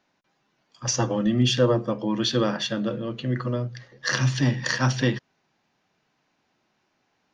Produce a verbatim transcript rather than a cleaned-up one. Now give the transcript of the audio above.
عصبانی می‌شود و غرش وحشتناکی می‌کند: خفه، خفه!